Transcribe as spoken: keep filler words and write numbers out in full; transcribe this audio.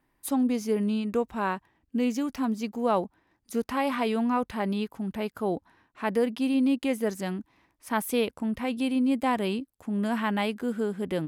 संबिजिरनि दफा नैजौ थामजिगुआव जुथाइ हायुं आवथानि खुंथाइखौ हादोरगिरिनि गेजेरजों सासे खुंथाइगिरिनि दारै खुंनो हानाय गोहो होदों।